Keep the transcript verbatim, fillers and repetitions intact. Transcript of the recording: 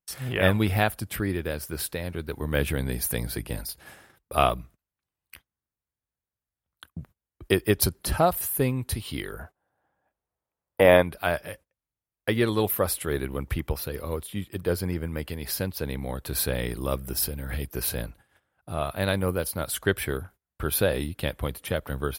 Yeah. And we have to treat it as the standard that we're measuring these things against. Um, it, it's a tough thing to hear. And I I get a little frustrated when people say, oh, it's, it doesn't even make any sense anymore to say love the sinner, hate the sin. Uh, and I know that's not scripture per se. You can't point to chapter and verse.